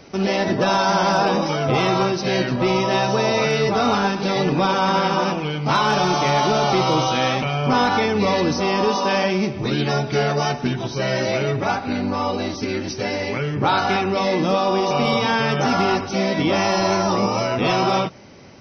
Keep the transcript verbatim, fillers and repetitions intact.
Never die. It was meant to be that way, though I don't know why. I don't care what people say. Rock and roll is here to stay. We don't care what people say. Rock and roll is here to stay. Rock and roll always be, I dig it to the end.